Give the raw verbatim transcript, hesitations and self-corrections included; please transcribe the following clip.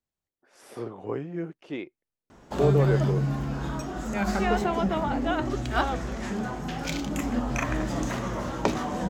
すごい勇気。行動力。いや、たまたま。じゃあ。